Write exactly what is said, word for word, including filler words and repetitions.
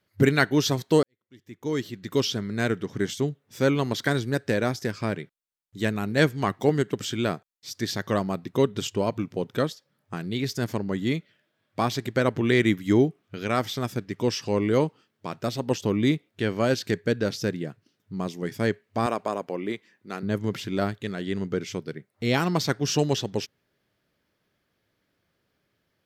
Πριν ακούσεις αυτό το εκπληκτικό ηχητικό σεμινάριο του Χρήστου, θέλω να μας κάνεις μια τεράστια χάρη. Για να ανέβουμε ακόμη πιο ψηλά στις ακροαματικότητες του Apple Podcast, ανοίγεις την εφαρμογή, πας εκεί πέρα που λέει review, γράφεις ένα θετικό σχόλιο, πατάς αποστολή και βάζεις και πέντε αστέρια. Μας βοηθάει πάρα πάρα πολύ να ανέβουμε ψηλά και να γίνουμε περισσότεροι. Εάν μας ακούς όμως από